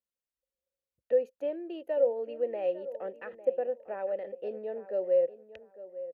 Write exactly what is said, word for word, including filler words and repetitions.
Does dim byd ar ôl ei wneud ond ateb yr athrawon yn uniongywir.